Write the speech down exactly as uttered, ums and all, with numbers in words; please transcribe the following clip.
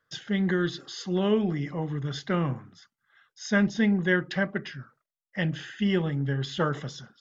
his fingers slowly over the stones, sensing their temperature and feeling their surfaces.